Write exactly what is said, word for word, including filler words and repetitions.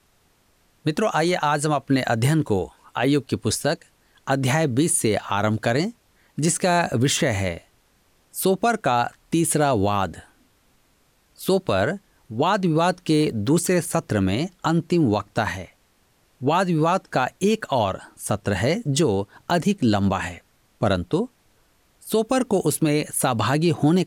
मित्रों, आइए आज हम अपने अध्ययन को अय्यूब की पुस्तक अध्याय बीस से आरंभ करें, जिसका विषय है सोपर का तीसरा वाद। सोपर वाद विवाद के दूसरे सत्र में अंतिम वक्ता है। वाद विवाद का एक और सत्र है जो अधिक लंबा है, परंतु सोपर को उसमें सहभागी होने